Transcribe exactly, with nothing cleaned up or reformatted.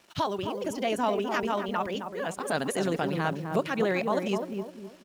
Halloween, because today is Halloween. Happy Halloween, Aubrey. Yes, awesome. And this is really fun. We have vocabulary, all of these.